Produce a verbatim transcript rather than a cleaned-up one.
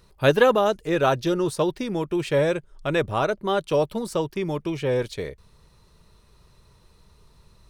હૈદરાબાદ એ રાજ્યનું સૌથી મોટું શહેર અને ભારતમાં ચોથું સૌથી મોટું શહેર છે.